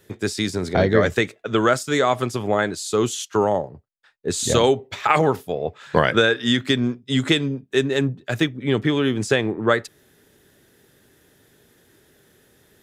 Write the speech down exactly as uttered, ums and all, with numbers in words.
this season's going to go. I think the rest of the offensive line is so strong, is yeah. so powerful right. that you can, you can, and, and I think, you know, people are even saying right